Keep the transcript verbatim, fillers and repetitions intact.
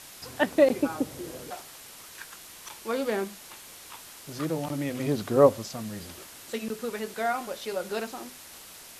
Where you been? Zito wanted me to meet his girl for some reason. So you approve of his girl, but she look good or something?